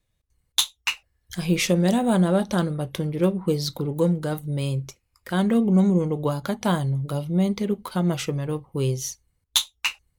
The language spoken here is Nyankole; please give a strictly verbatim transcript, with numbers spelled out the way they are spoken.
Ahaishomero abaana bataano nibatungirwa obuhwezi kuruga omu gavumenti kandi ogu n'omurundi gwa kataano gavumenti erikuha amashomero obuhwezi.